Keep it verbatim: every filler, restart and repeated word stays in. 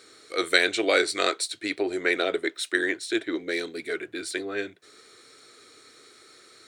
evangelize Knott's to people who may not have experienced it, who may only go to Disneyland?